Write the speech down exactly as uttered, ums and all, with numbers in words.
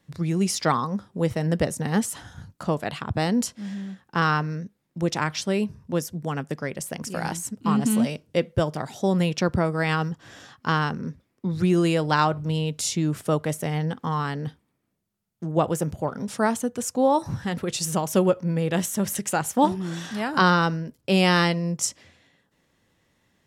really strong within the business. COVID happened, mm-hmm. um, which actually was one of the greatest things for yeah. us, honestly. Mm-hmm. It built our whole nature program, um, really allowed me to focus in on what was important for us at the school, and which is also what made us so successful. Mm-hmm. Yeah. Um, and